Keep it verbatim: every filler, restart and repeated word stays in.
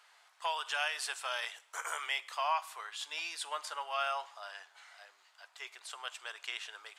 Apologize if I may cough or sneeze once in a while. I, I'm, I've taken so much medication to make